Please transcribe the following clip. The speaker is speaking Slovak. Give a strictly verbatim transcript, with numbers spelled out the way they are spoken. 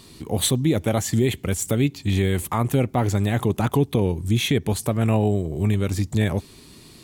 osoby a teraz si vieš predstaviť, že v Antwerpách za nejakou takouto vyššie postavenou univerzitne